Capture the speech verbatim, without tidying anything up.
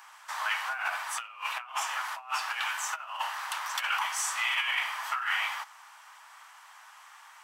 like that. So calcium phosphate itself is going to be C A three.